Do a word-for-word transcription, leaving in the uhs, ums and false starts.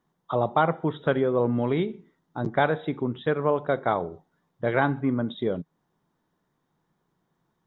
A la part posterior del molí encara s'hi conserva el cacau, de grans dimensions.